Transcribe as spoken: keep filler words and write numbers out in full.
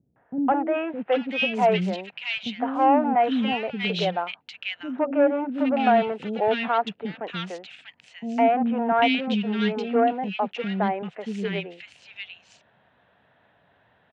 On these festive occasions, the whole nation met together, forgetting for the moment all past differences, and uniting in the enjoyment of the same festivities.